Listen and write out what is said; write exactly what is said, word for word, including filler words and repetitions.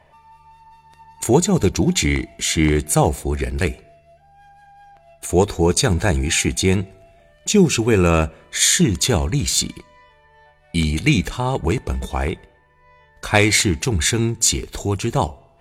佛教的主旨是造福人类，佛陀降诞于世间，就是为了示教利喜，以利他为本怀，开示众生解脱之道，